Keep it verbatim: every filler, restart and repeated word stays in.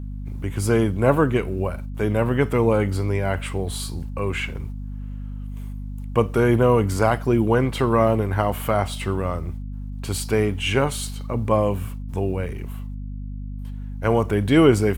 because they never get wet. They never get their legs in the actual ocean. But they know exactly when to run and how fast to run to stay just above the wave. And what they do is they